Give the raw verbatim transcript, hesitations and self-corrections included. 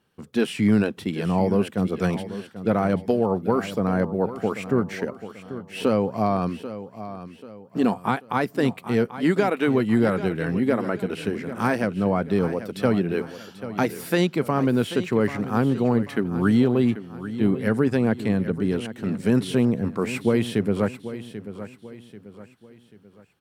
of disunity, disunity and all those kinds of things kinds that I abhor worse than I abhor poor stewardship. So, um, you know, I, I think if you got to do what you got to do, Darren. You got to make a decision. I have no idea what to tell you to do. I think if I'm in this situation, I'm going to really do everything I can to be as convincing and persuasive as I can.